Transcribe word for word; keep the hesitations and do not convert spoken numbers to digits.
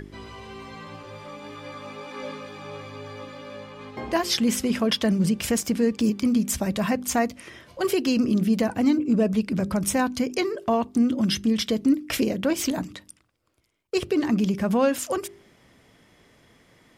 Das Schleswig-Holstein Musikfestival geht in die zweite Halbzeit und wir geben Ihnen wieder einen Überblick über Konzerte in Orten und Spielstätten quer durchs Land. Ich bin Angelika Wolf und